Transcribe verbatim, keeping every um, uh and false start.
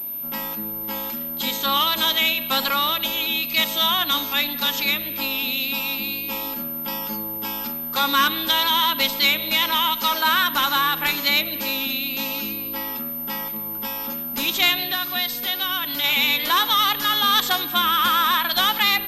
Ci sono dei padroni che sono un po' incoscienti, comandano, bestemmiano con la bava fra i denti, dicendo a queste donne l'amor non lo son far, dovrebbe